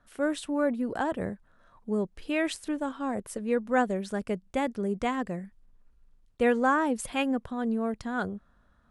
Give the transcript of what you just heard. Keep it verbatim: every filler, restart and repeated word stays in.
first word you utter will pierce through the hearts of your brothers like a deadly dagger. Their lives hang upon your tongue.